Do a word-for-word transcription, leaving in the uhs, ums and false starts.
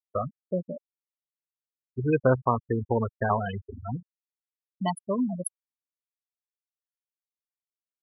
Đó. This is the first part of the form of scale anything, right? That's all.